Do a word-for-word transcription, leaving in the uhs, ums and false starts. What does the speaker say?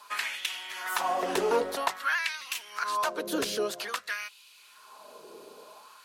Follow to pray. I stop it to show skill.